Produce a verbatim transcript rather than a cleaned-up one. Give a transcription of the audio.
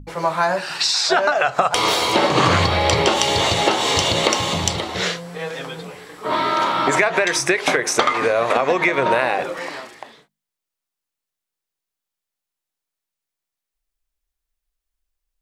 From Ohio. Shut uh, up! He's got better stick tricks than me, though. I will give him that.